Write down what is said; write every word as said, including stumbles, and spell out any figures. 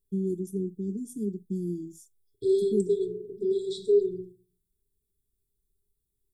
E eles não podem sair do país. É, eu também, também acho que não.